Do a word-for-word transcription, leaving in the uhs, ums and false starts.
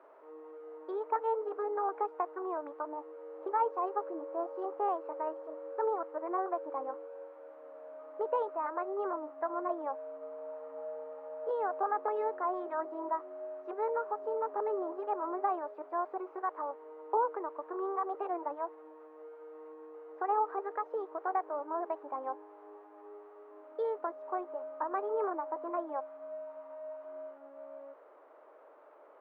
いい加減自分の犯した罪を認め、被害者遺族に誠心誠意謝罪し、罪を償うべきだよ。見ていてあまりにもみっともないよ。いい大人というかいい老人が、自分の保身のために意地でも無罪を主張する姿を、多くの国民が見てるんだよ。それを恥ずかしいことだと思うべきだよ。いい年こいて、あまりにも情けないよ。